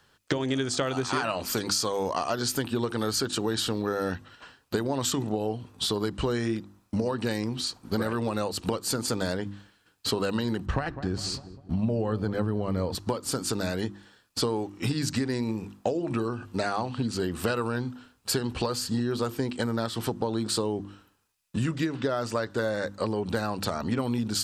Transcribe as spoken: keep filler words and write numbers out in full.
going into the start of this year? I don't think so. I just think you're looking at a situation where they won a Super Bowl, so they played more games than right. everyone else but Cincinnati. So that means they practice more than everyone else but Cincinnati. So he's getting older now. He's a veteran, ten plus years, I think, in the National Football League. So you give guys like that a little downtime. You don't need to